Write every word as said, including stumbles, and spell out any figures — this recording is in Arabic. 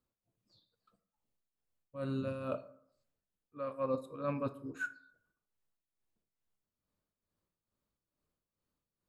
ولا؟ لا غلط، أولان باتور.